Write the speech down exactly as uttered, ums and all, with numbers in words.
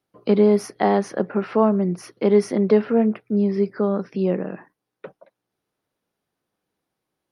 It is as a performance, it is indifferent musical theatre.